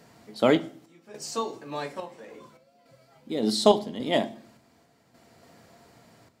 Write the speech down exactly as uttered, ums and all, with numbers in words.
Sorry? You put salt in my coffee? Yeah, there's salt in it, yeah.